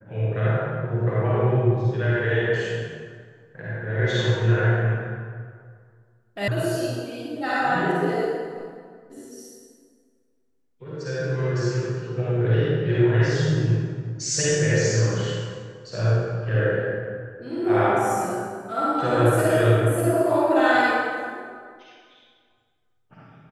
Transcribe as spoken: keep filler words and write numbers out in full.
comprar, vou comprar uma luz, vinagrete, é, vinagrete não, vinagre, né? várias E, vezes. pois é, teve uma vez que eu, que eu comprei, veio mais de cem peças, eu acho, sabe? Que é a, Nossa. Aham. aquela, Você aquela, você for comprar.